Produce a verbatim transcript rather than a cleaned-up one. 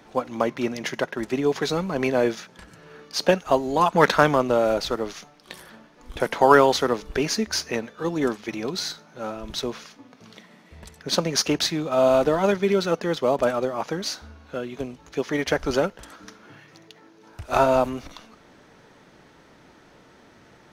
what might be an introductory video for some. I mean, I've spent a lot more time on the sort of tutorial sort of basics in earlier videos, um, so if, if something escapes you, uh, there are other videos out there as well by other authors. Uh, you can feel free to check those out. Um,